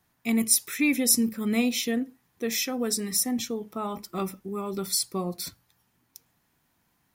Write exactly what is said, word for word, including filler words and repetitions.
In its previous incarnation, the show was an essential part of "World of Sport".